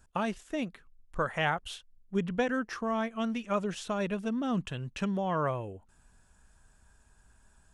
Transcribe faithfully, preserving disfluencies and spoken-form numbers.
I think, perhaps, we'd better try on the other side of the mountain tomorrow."